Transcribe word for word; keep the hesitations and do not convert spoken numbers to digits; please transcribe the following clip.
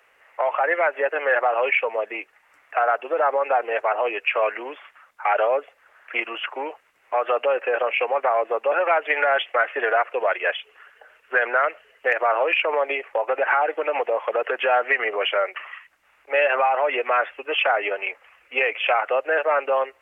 آخرین وضعیت محورهای شمالی: تردد روان در محورهای چالوس، هراز، فیروزکوه، آزادراه تهران شمال و آزادراه قزوین رشت مسیر رفت و برگشت. ضمناً محورهای شمالی فاقد هر گونه مداخلات جوی می باشند. محورهای مسدود شریانی: یک شهداد نهروندان،